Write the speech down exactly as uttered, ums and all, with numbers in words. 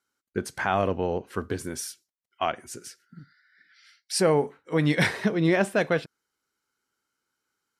that's palatable for business audiences. So when you when you ask that question,